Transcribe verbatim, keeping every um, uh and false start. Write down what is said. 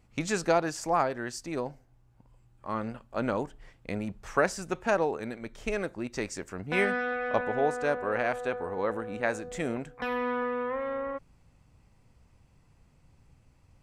He just got his slide or his steel on a note, and he presses the pedal, and it mechanically takes it from here up a whole step or a half step or however he has it tuned.